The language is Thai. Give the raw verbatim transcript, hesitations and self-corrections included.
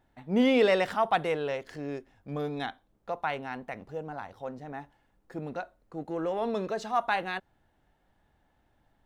นี่เลยเลยเข้าประเด็นเลยคือมึงอ่ะก็ไปงานแต่งเพื่อนมาหลายคนใช่ไหมคือมึงก็กูกูรู้ว่ามึงก็ชอบไปงาน